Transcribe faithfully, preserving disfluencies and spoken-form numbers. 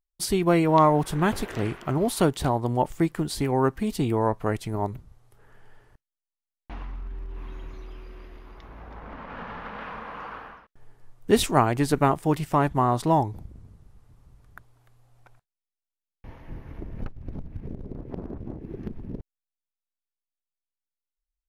see where you are automatically and also tell them what frequency or repeater you're operating on. This ride is about forty-five miles long.